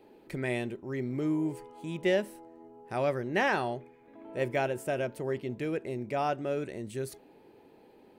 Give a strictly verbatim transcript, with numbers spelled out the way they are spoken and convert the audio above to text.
command, remove HEDIF. However, now they've got it set up to where you can do it in God mode and just